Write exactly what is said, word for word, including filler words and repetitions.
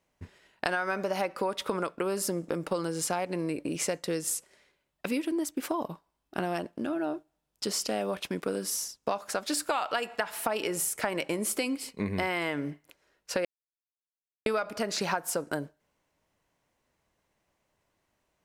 And I remember the head coach coming up to us and, and pulling us aside, and he, he said to us, have you done this before? And I went, no, no, just uh, watch my brother's box. I've just got like that fighter's kind of instinct. Mm-hmm. Um, so yeah, I knew I potentially had something.